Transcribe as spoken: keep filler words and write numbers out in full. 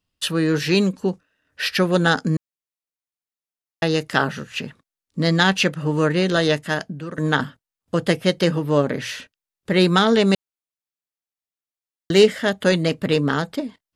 свою жінку, що вона не кажучи, неначе б говорила, яка дурна. Отаке ти говориш. Приймали ми лиха, то й не приймати?